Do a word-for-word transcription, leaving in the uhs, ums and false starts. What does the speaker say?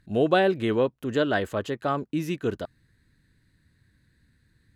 Mobile घेवप तुज्या लायफाचें काम इझी करता.